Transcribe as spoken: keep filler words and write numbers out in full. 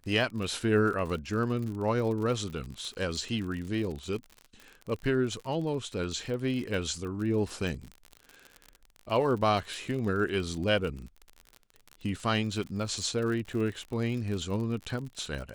The atmosphere of a German royal residence, as he reveals it, appears almost as heavy as the real thing. Auerbach's humor is leaden. He finds it necessary to explain his own attempts at